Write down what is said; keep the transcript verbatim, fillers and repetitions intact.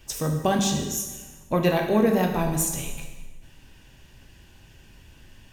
It's for bunches, or did I order that by mistake?